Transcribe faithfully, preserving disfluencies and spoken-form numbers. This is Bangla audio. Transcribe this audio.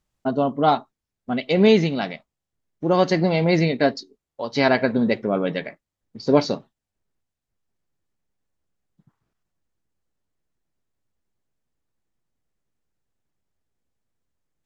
মানে তোমার পুরা মানে অ্যামেজিং লাগে। পুরো হচ্ছে একদম অ্যামেজিং একটা চে- চেহারা একটা তুমি দেখতে পারবে ওই জায়গায়। বুঝতে পারছো?